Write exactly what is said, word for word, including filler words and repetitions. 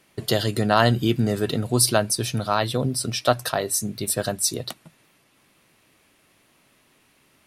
Mit der regionalen Ebene wird in Russland zwischen Rajons und Stadtkreisen differenziert.